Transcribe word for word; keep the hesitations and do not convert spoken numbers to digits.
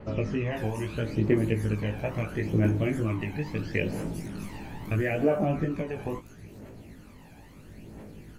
पड़ोसी है वो भी सर सेंटीमीटर पर रहता था thirty seven point one degree Celsius. अभी अगला पाँच दिन का जो